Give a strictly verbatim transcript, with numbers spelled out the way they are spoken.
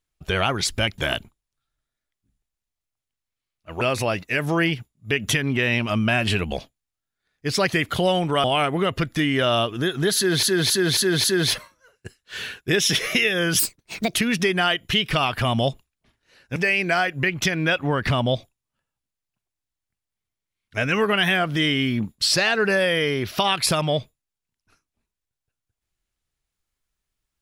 There, I respect that. It does like every Big Ten game imaginable. It's like they've cloned. All right, we're going to put the. Uh, this is this is this is this is the Tuesday night Peacock Hummel, the day night Big Ten Network Hummel, and then we're going to have the Saturday Fox Hummel.